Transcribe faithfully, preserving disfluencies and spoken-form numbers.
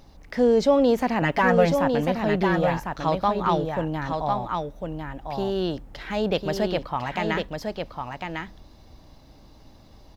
คือช่วงนี้สถานการณ์บริษัทมันไม่ค่อยดีเขาต้องเอาคนงานเขาต้องเอาคนงานออกพี่ให้เด็กมาช่วยเก็บของแล้วกันนะเด็กมาช่วยเก็บของแล้วกันนะ